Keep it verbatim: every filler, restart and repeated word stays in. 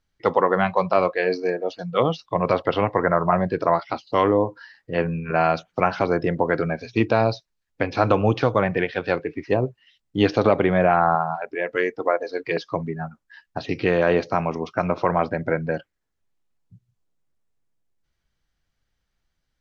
por lo que me han contado que es de dos en dos con otras personas, porque normalmente trabajas solo en las franjas de tiempo que tú necesitas, pensando mucho con la inteligencia artificial. Y esta es la primera, el primer proyecto parece ser que es combinado. Así que ahí estamos, buscando formas de emprender.